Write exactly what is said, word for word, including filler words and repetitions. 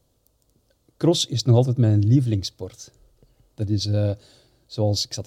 cross is nog altijd mijn lievelingssport. Dat is, uh, zoals ik zat